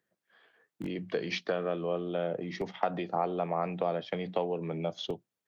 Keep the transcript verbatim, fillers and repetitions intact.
يبدأ يشتغل والّا يشوف حد يتعلّم عنده علشان يطوّر من نَفْسه؟